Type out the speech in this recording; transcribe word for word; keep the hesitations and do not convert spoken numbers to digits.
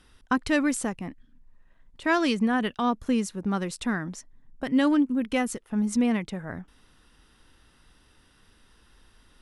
October second. Charlie is not at all pleased with Mother's terms, but no one would guess it from his manner to her.